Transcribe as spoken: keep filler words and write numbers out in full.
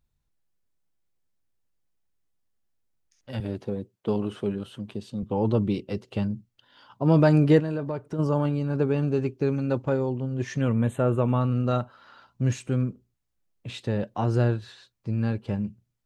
Evet, evet, doğru söylüyorsun kesinlikle. O da bir etken. Ama ben genele baktığın zaman yine de benim dediklerimin de pay olduğunu düşünüyorum. Mesela zamanında Müslüm işte Azer dinlerken